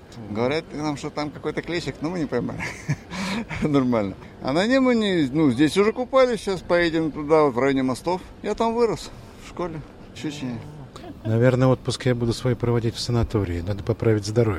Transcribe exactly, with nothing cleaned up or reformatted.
Говорят нам, что там какой-то клещик, но мы не поймали. Нормально. А на нем они, ну, здесь уже купались, сейчас поедем туда, вот в районе мостов. Я там вырос, в школе, в Чечне. Наверное, отпуск я буду свой проводить в санатории. Надо поправить здоровье.